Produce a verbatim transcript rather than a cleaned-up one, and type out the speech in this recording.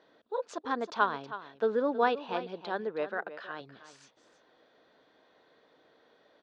Once upon a time, the little white hen had done the river a kindness.